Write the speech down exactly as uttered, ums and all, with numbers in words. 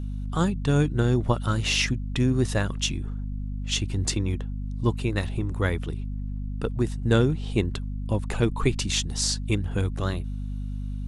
"I don't know what I should do without you," she continued, looking at him gravely, but with no hint of coquettishness in her glance.